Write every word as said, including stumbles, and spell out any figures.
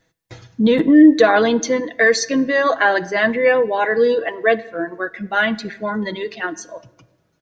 Newton, Darlington, Erskineville, Alexandria, Waterloo and Redfern were combined to form the new council.